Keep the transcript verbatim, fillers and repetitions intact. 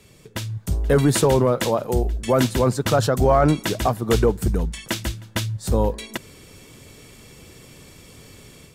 every sound, once once the clash go on, you have to go dub for dub. So